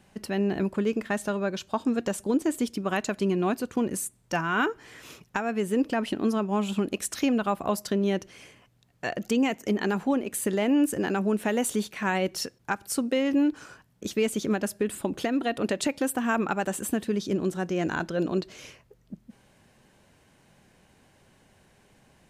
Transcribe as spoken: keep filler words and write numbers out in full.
wenn im Kollegenkreis darüber gesprochen wird, dass grundsätzlich die Bereitschaft, Dinge neu zu tun, ist da. Aber wir sind, glaube ich, in unserer Branche schon extrem darauf austrainiert, Dinge in einer hohen Exzellenz, in einer hohen Verlässlichkeit abzubilden. Ich will jetzt nicht immer das Bild vom Klemmbrett und der Checkliste haben, aber das ist natürlich in unserer D N A drin. Und